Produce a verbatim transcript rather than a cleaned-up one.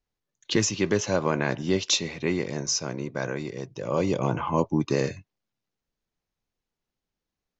کسی که بتواند یک چهره انسانی برای ادعای آنها بوده